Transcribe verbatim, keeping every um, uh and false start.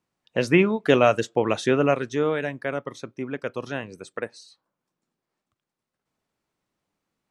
Es diu que la despoblació de la regió era encara perceptible catorze anys després.